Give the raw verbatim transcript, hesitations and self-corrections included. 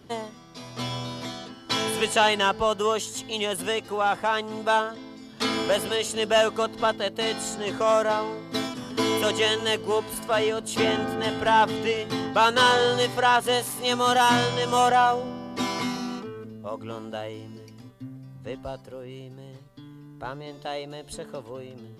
Zwyczajna podłość i niezwykła hańba, bezmyślny bełkot, patetyczny chorał, codzienne głupstwa i odświętne prawdy, banalny frazes, niemoralny morał. Oglądajmy, wypatrujmy, pamiętajmy, przechowujmy.